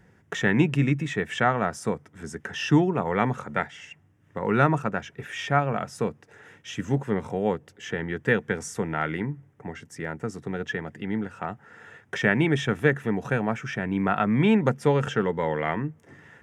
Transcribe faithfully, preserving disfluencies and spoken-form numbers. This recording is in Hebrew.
כשאני גיליתי שאפשר לעשות, וזה קשור לעולם החדש, בעולם החדש אפשר לעשות שיווק ומכורות שהם יותר פרסונליים, כמו שציינת, זאת אומרת שהם מתאימים לך, כשאני משווק ומוכר משהו שאני מאמין בצורך שלו בעולם,